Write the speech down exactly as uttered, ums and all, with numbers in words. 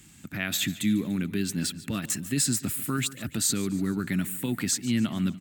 the past who do own a business, but this is the first episode where we're going to focus in on the